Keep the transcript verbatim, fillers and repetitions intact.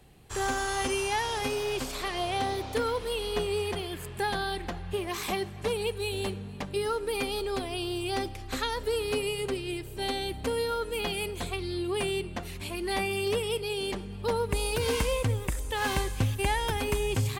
يعيش حياته مين اختار يحب مين يومين وياك حبيبي فاتوا يومين حلوين حنينين ومين اختار يعيش